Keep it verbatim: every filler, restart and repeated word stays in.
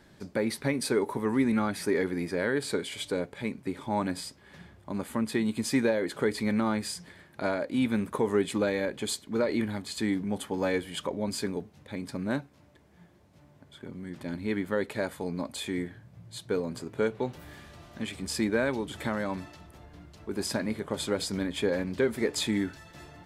The base paint, so it'll cover really nicely over these areas. So it's just uh, paint the harness on the front here, and you can see there it's creating a nice uh, even coverage layer just without even having to do multiple layers. We've just got one single paint on there. Let's go move down here, be very careful not to spill onto the purple. As you can see there, we'll just carry on with this technique across the rest of the miniature, and don't forget to